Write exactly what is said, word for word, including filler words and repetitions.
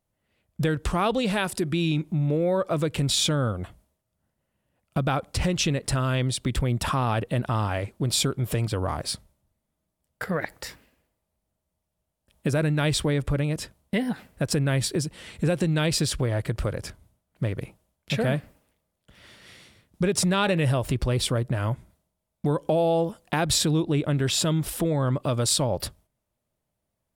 there'd probably have to be more of a concern about tension at times between Todd and I when certain things arise. Correct. Is that a nice way of putting it? Yeah. That's a nice, is, is that the nicest way I could put it? Maybe. Sure. Okay. But it's not in a healthy place right now. We're all absolutely under some form of assault.